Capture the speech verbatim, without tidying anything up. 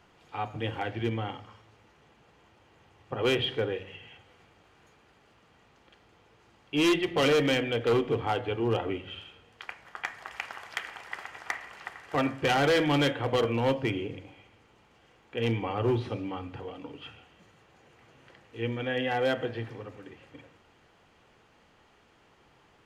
આપની હાજરીમાં પ્રવેશ કરે એ જ પળે મેં એમને કહ્યું તો હા જરૂર આવીશ, પણ ત્યારે મને ખબર નહોતી કે અહીં મારું સન્માન થવાનું છે. એ મને અહીં આવ્યા પછી ખબર પડી.